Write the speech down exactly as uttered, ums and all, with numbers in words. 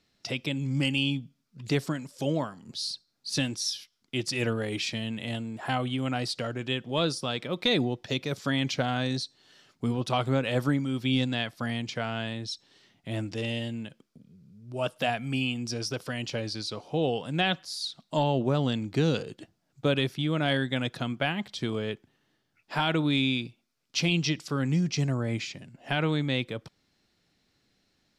taken many different forms since its iteration, and how you and I started it was like, okay, we'll pick a franchise. We will talk about every movie in that franchise and then what that means as the franchise as a whole. And that's all well and good. But if you and I are going to come back to it, how do we change it for a new generation? How do we make a